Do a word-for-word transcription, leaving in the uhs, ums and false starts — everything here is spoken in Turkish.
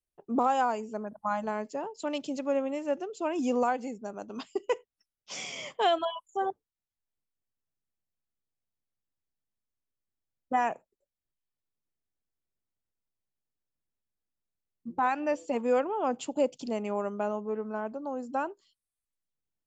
Bayağı izlemedim aylarca. Sonra ikinci bölümünü izledim. Sonra yıllarca izlemedim. Ondan sonra ya, ben de seviyorum ama çok etkileniyorum ben o bölümlerden. O yüzden